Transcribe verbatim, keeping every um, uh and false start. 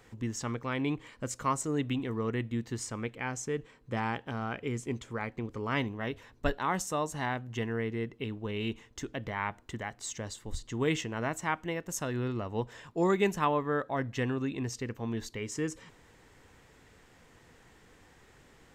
would be the stomach lining that's constantly being eroded due to stomach acid that uh, is interacting with the lining, right? But our cells have generated a way to adapt to that stressful situation. Now that's happening at the cellular level. Organs, however, are generally in a state of homeostasis.